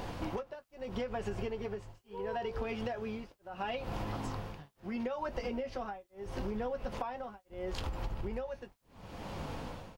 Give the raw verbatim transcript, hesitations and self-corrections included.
What that's going to give us is going to give us t. You know that equation that we use for the height? We know what the initial height is. We know what the final height is. We know what the